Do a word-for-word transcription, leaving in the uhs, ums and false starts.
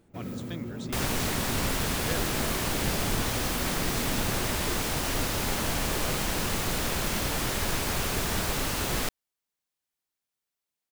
On his fingers, he